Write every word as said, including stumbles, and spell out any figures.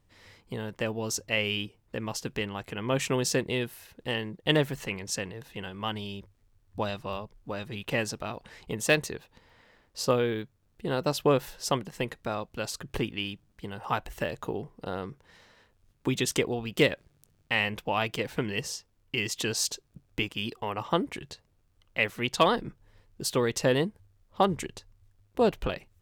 you know, there was a, there must have been like an emotional incentive and, and everything incentive, you know, money, whatever, whatever he cares about, incentive. So, you know, that's worth something to think about, but that's completely, you know, hypothetical. Um, we just get what we get. And what I get from this is just Biggie on a hundred. Every time. The storytelling, one hundred. Wordplay,